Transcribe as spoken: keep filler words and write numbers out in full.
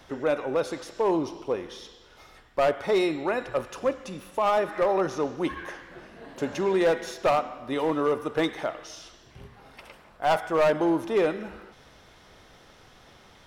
to rent a less exposed place by paying rent of twenty-five dollars a week to Juliet Stott, the owner of the Pink House. After I moved in,